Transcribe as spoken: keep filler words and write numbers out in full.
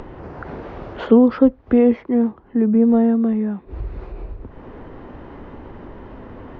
слушать песню любимая моя